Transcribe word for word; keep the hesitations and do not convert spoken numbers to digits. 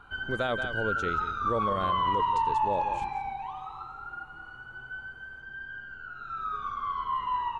Without apology, Romoran looked at his watch.